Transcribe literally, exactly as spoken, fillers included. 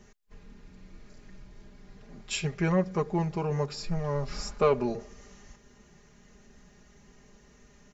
чемпионат по конкуру максима stable